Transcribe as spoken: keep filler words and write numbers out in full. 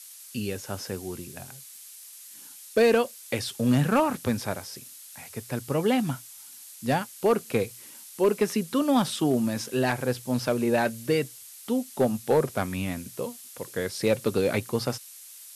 y esa seguridad. Pero es un error pensar así. Es que está el problema, ¿ya? ¿Por qué? Porque si tú no asumes la responsabilidad de tu comportamiento, porque es cierto que hay cosas